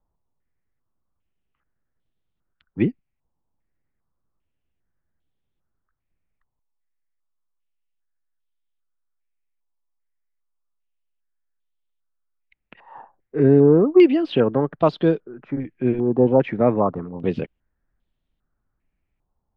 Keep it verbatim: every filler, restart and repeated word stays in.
Oui. Euh, oui, bien sûr. Donc, parce que tu, euh, déjà, tu vas avoir des mauvais